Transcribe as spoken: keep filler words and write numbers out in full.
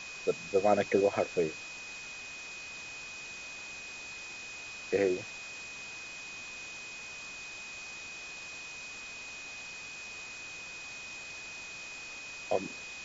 بمعنى الكلمة حرفيا. ايه هي؟ أم